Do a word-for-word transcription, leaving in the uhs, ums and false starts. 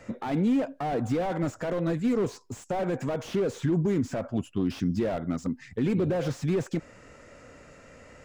Они а, диагноз коронавирус ставят вообще с любым сопутствующим диагнозом, либо даже с веским